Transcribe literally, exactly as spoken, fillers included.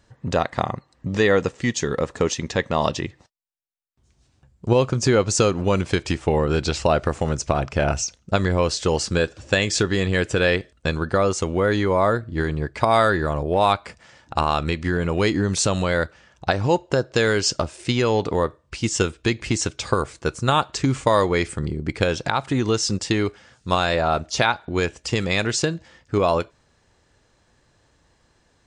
dot com. They are the future of coaching technology. Welcome to episode one fifty-four of the Just Fly Performance Podcast. I'm your host, Joel Smith. Thanks for being here today. And regardless of where you are, you're in your car, you're on a walk, uh, maybe you're in a weight room somewhere, I hope that there's a field or a piece of big piece of turf that's not too far away from you, because after you listen to my uh, chat with Tim Anderson, who I'll